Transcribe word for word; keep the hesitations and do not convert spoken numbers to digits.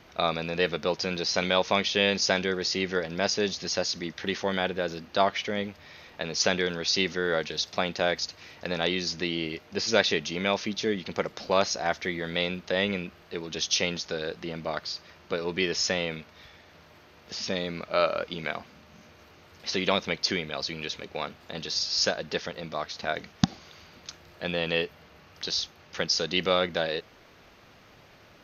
Um, and then they have a built-in just send mail function, sender, receiver, and message. This has to be pre-formatted as a doc string, and the sender and receiver are just plain text. And then I use the, this is actually a Gmail feature. You can put a plus after your main thing, and it will just change the, the inbox, but it will be the same, the same uh, email. So you don't have to make two emails, you can just make one, and just set a different inbox tag. And then it just prints a debug that it